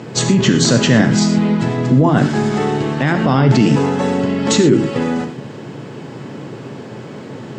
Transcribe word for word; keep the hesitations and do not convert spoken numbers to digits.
Features such as one. App I D. two.